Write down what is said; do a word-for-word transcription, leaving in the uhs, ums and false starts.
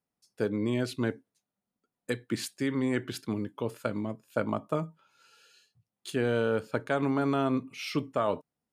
ταινίες με επιστήμη, επιστημονικό θέμα, θέματα και θα κάνουμε έναν shootout.